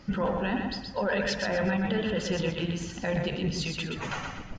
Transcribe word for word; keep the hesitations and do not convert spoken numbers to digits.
programs or experimental facilities at the Institute.